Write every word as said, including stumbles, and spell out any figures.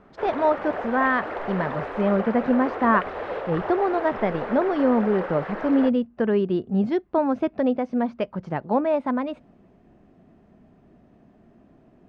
そしてもう一つは今ご出演をいただきました糸物語飲むヨーグルト ひゃくミリリットル 入りにじゅっぽんをセットにいたしまして、こちらごめいさまに